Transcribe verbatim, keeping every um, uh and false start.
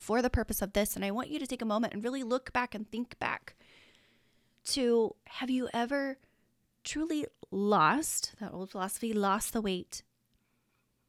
for the purpose of this. And I want you to take a moment and really look back and think back to, have you ever truly lost, that old philosophy, lost the weight